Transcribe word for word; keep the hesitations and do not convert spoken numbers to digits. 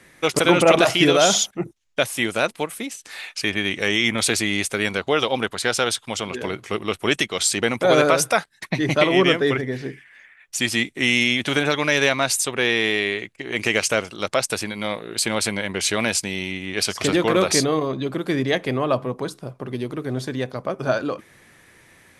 Los terrenos protegidos. La ciudad. La ciudad, porfis. Sí, sí, sí, ahí no sé si estarían de acuerdo. Hombre, pues ya sabes cómo son los, yeah. los políticos. Si ven un poco uh, de pasta. Quizá alguno te dice que sí. Sí, sí. ¿Y tú tienes alguna idea más sobre en qué gastar la pasta si no, si no es en inversiones ni esas es cosas que yo gordas? Creo que no, yo creo que diría que no a la propuesta, porque yo creo que no sería capaz. O sea, lo,